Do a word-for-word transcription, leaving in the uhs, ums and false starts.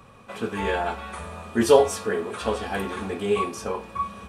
to the uh, results screen, which tells you how you did in the game. So